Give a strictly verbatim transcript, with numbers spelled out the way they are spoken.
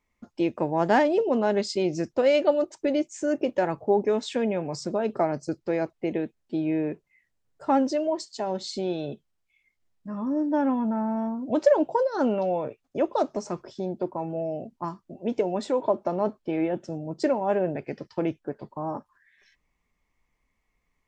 っていうか話題にもなるし、ずっと映画も作り続けたら興行収入もすごいからずっとやってるっていう感じもしちゃうし、なんだろうな。もちろんコナンの良かった作品とかも、あ、見て面白かったなっていうやつももちろんあるんだけど、トリックとか。